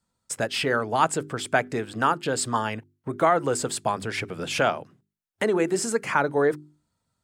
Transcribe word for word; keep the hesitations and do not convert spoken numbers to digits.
that share lots of perspectives, not just mine, regardless of sponsorship of the show. Anyway, this is a category of